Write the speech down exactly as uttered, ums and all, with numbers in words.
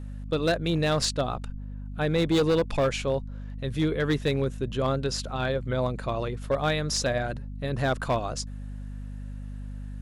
But let me now stop. I may be a little partial, and view everything with the jaundiced eye of melancholy, for I am sad, and have cause.